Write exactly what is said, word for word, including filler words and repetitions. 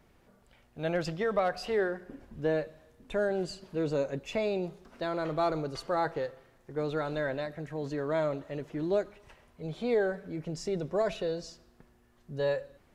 And then there's a gearbox here that turns, there's a, a chain down on the bottom with a sprocket that goes around there, and that controls the around. And if you look in here, you can see the brushes that